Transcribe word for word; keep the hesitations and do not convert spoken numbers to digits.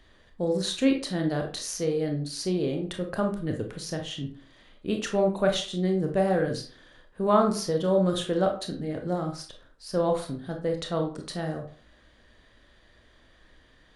All the street turned out to see and, seeing, to accompany the procession, each one questioning the bearers, who answered almost reluctantly at last, so often had they told the tale.